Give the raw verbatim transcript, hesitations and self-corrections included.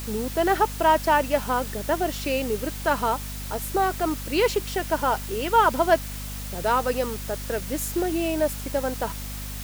नूतनः प्राचार्यः गतवर्षे निवृत्तः अस्माकं प्रियशिक्षकः एव अभवत् तदा वयं तत्र विस्मयेन स्थितवन्तः।